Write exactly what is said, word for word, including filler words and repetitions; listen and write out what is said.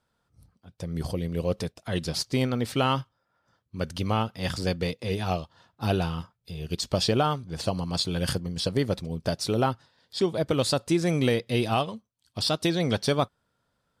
אתם יכולים לראות את iJustine הנפלאה, מדגימה איך זה ב-איי אר על הרצפה שלה, ואפשר ממש ללכת במשאבי, ואתם רואים את ההצללה. שוב, אפל עושה טיזינג ל-איי אר, עושה טיזינג לצבע